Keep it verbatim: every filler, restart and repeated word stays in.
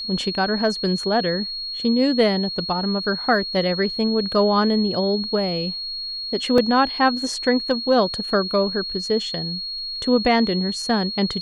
When she got her husband's letter, she knew then at the bottom of her heart that everything would go on in the old way, that she would not have the strength of will to forego her position, to abandon her son, and to